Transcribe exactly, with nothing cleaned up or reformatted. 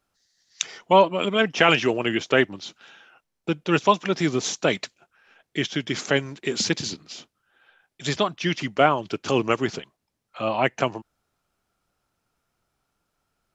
Well, let me challenge you on one of your statements. The, the responsibility of the state is to defend its citizens. It is not duty bound to tell them everything. Uh, I come from